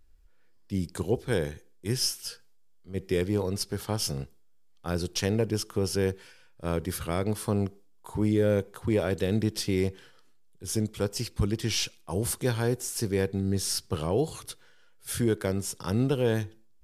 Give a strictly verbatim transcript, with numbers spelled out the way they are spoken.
die Gruppe ist, mit der wir uns befassen. Also Gender-Diskurse, äh, die Fragen von Queer, Queer Identity sind plötzlich politisch aufgeheizt, sie werden missbraucht für ganz andere